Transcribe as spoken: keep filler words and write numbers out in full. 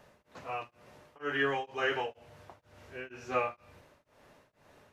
uh, hundred-year-old label is uh,